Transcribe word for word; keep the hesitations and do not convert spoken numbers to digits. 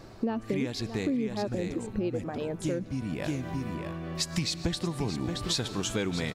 Χρειάζεται και εμπειρία. Στη Σπέστρο Βόλου σας προσφέρουμε